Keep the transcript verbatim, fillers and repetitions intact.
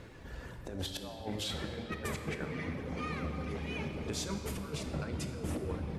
themselves. December first, nineteen oh four.